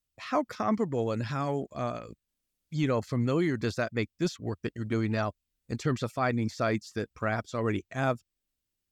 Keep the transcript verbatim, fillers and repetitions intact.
how comparable and how, uh, you know, familiar does that make this work that you're doing now in terms of finding sites that perhaps already have